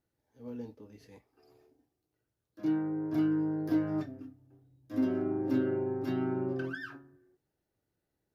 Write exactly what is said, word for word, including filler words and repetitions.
Ahí va lento, dice.